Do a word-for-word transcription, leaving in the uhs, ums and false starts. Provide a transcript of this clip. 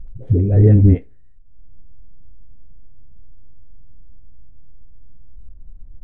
في الايام دي.